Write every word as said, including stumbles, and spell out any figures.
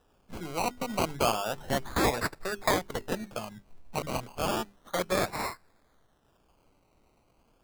He ranks among the and highest per capita income among all Pradesh.